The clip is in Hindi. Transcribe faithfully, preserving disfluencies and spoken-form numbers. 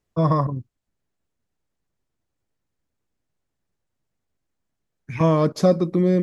हाँ हाँ हाँ। हाँ अच्छा, तो तुम्हें